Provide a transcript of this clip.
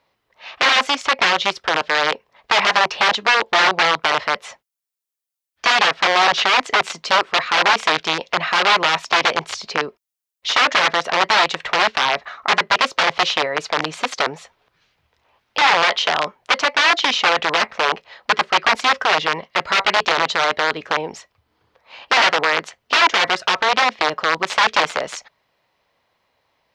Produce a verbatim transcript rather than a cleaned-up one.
And as these technologies proliferate, they're having tangible, real-world benefits. Data from the Insurance Institute for Highway Safety and Highway Loss Data Institute show drivers under the age of twenty-five are the biggest beneficiaries from these systems. In a nutshell, the technologies show a direct link with the frequency of collision and property damage liability claims. In other words, even drivers operating a vehicle with safety assist